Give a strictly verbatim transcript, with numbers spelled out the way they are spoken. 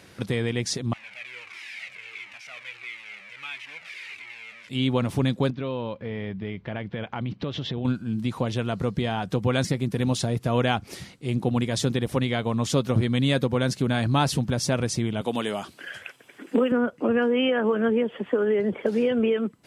del ex mandatario el pasado mes de, de mayo. Y bueno, fue un encuentro eh, de carácter amistoso, según dijo ayer la propia Topolansky, a quien tenemos a esta hora en comunicación telefónica con nosotros. Bienvenida, Topolansky, una vez más, un placer recibirla. ¿Cómo le va? Bueno, buenos días, buenos días a su audiencia. Bien, bien.